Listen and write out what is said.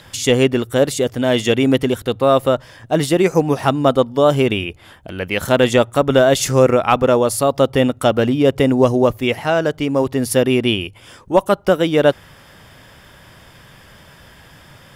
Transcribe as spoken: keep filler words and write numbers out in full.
شهد القرش أثناء جريمة الاختطاف الجريح محمد الظاهري الذي خرج قبل أشهر عبر وساطة قبلية وهو في حالة موت سريري، وقد تغيرت